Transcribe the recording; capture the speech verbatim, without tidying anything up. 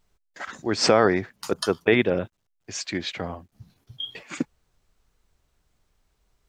We're sorry, but the beta is too strong.